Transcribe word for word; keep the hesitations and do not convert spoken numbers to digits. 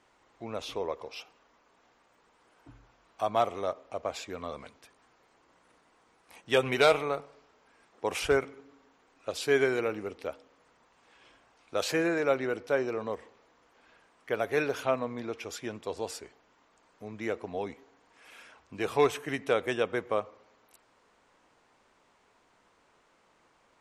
una sola cosa: amarla apasionadamente y admirarla por ser la sede de la libertad, la sede de la libertad y del honor, que en aquel lejano mil ochocientos doce, un día como hoy, dejó escrita aquella Pepa